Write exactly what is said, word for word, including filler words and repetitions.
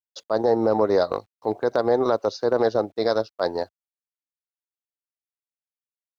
Espanya immemorial, concretament la tercera més antiga d'Espanya.